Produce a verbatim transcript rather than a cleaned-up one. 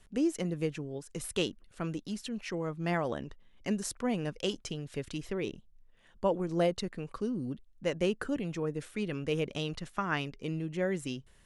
These individuals escaped from the eastern shore of Maryland in the spring of eighteen fifty-three, but were led to conclude that they could enjoy the freedom they had aimed to find in New Jersey.